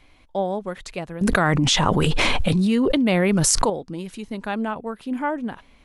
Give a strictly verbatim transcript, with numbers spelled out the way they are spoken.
all work together in the garden, shall we? And you and Mary must scold me if you think I'm not working hard enough.